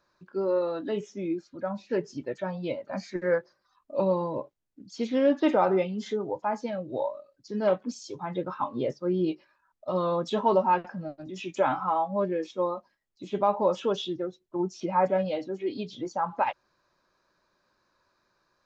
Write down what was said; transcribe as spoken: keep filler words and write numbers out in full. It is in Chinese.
一个类似于服装设计的专业，但是呃，其实最主要的原因是我发现我真的不喜欢这个行业，所以呃之后的话可能就是转行，或者说就是包括硕士就是读其他专业，就是一直想摆